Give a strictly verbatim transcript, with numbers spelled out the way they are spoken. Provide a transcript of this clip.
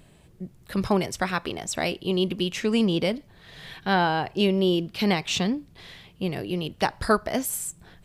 components for happiness, right? You need to be truly needed. Uh, you need connection. You know, you need that purpose.